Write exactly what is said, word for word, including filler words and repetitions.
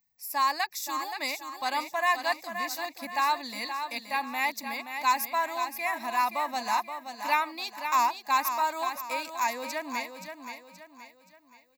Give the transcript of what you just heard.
सालक शुरू में परंपरागत विश्व खिताब लेल एकटा मैच में कास्पारोव के हराबा वाला क्रामनिक आ कास्पारोव एहि आयोजन में